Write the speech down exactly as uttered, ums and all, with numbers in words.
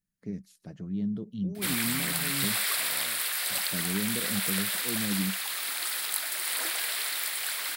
que está lloviendo intensamente. Está lloviendo, entonces hoy Medellín